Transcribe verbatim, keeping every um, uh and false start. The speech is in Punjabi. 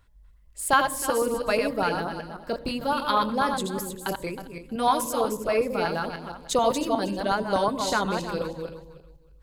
ਸੱਤ ਸੌ ਰੁਪਏ, ਵਾਲਾ ਕਪਿਵਾ ਆਂਵਲਾ ਜੂਸ ਅਤੇ ਨੌ ਸੌ ਰੁਪਏ, ਵਾਲਾ ਚੌਵੀ ਮੰਤਰਾ ਲੌਂਗ ਸ਼ਾਮਿਲ ਕਰੋ।